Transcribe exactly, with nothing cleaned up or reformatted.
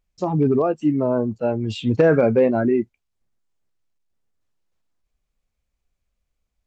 صاحبي دلوقتي ما انت مش متابع باين عليك.